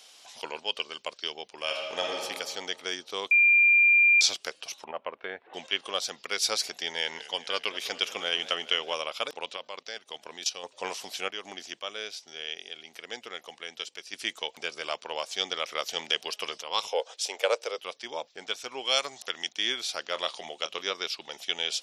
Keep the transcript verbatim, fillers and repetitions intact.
con los votos del Partido Popular, una modificación de crédito. Tres aspectos. Por una parte, cumplir con las empresas que tienen contratos vigentes con el Ayuntamiento de Guadalajara. Por otra parte, el compromiso con los funcionarios municipales del incremento en el complemento específico desde la aprobación de la relación de puestos de trabajo sin carácter retroactivo. En tercer lugar, permitir sacar las convocatorias de subvenciones